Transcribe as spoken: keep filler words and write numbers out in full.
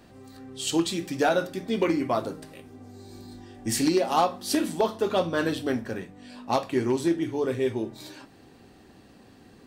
सोचिए तिजारत कितनी बड़ी इबादत है। इसलिए आप सिर्फ वक्त का मैनेजमेंट करें। आपके रोजे भी हो रहे हो,